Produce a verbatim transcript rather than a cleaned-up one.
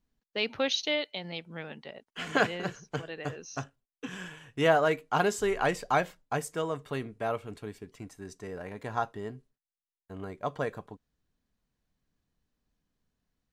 They pushed it and they ruined it. And it is what it is. Yeah, like honestly, I I've I still love playing Battlefront twenty fifteen to this day. Like I can hop in, and like I'll play a couple.